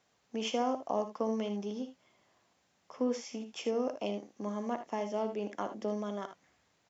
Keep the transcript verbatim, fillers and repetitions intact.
Michael Olcomendy Khoo Swee Chiow and Muhamad Faisal Bin Abdul Manap